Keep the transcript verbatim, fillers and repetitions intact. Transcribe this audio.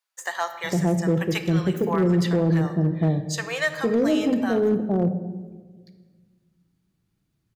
the healthcare system, particularly for maternal health. Serena complained of